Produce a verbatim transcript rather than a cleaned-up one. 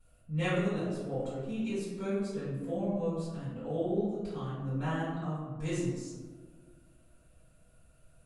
Nevertheless, Walter, he is first and foremost and all the time the man of business.